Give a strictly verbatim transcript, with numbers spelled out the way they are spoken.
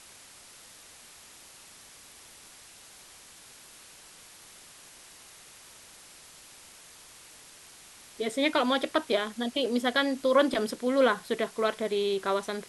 Biasanya kalau mau cepet ya, nanti misalkan turun jam sepuluh lah, sudah keluar dari kawasan